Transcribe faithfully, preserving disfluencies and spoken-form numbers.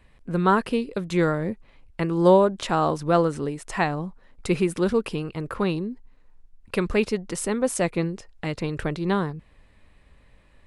The Marquis of Douro and Lord Charles Wellesley's Tale to his Little King and Queen, completed December second, eighteen twenty-nine.